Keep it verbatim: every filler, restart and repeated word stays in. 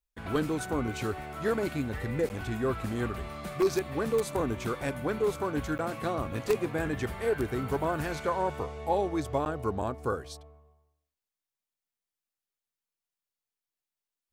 Windows Furniture, you're making a commitment to your community. Visit Windows Furniture at windows furniture dot com and take advantage of everything Vermont has to offer. Always buy Vermont first.